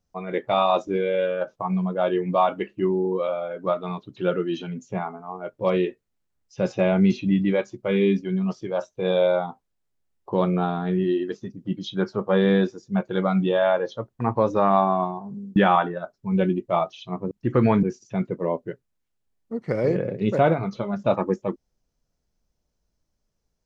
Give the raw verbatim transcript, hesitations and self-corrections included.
fanno le case, fanno magari un barbecue, eh, guardano tutti l'Eurovision insieme, no? E poi se sei amici di diversi paesi, ognuno si veste con eh, i vestiti tipici del suo paese, si mette le bandiere, c'è una cosa mondiali, eh, mondiali di calcio, una cosa tipo i mondi si sente proprio. Ok, Eh, in beh, Italia non c'è mai stata questa